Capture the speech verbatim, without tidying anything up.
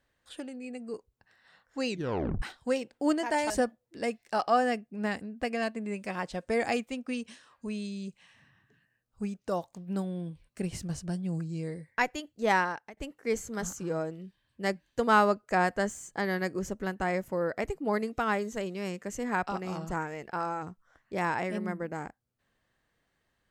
Actually, hindi nag- Wait. Yo. Wait. Una catch tayo up. Sa, like, oo, nag, na, tagal natin din kakatch up. Pero I think we, we, we talked nung Christmas ba, New Year? I think, yeah. I think Christmas uh-huh. yun. Nagtumawag ka, tas, ano, nag-usap lang tayo for, I think morning pa nga yun sa inyo eh. Kasi hapon uh-uh. na yun sa amin. Uh, yeah, I remember And, that.